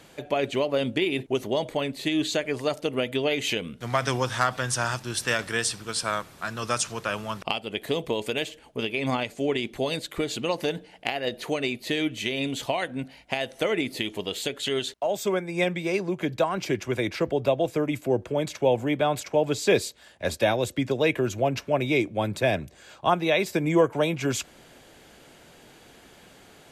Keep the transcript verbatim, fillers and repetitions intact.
by Joel Embiid with one point two seconds left in regulation. No matter what happens, I have to stay aggressive because uh, I know that's what I want. Antetokounmpo finished with a game-high forty points. Chris Middleton added twenty-two. James Harden had thirty-two for the Sixers. Also in the N B A, Luka Doncic with a triple-double, thirty-four points, twelve rebounds, twelve assists, as Dallas beat the Lakers one twenty-eight to one ten. On the ice, the New York Rangers